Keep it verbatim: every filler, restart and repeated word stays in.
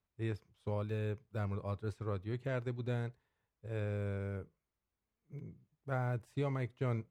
یه سوال در مورد آدرس رادیو کرده بودن. بعد سیامک جان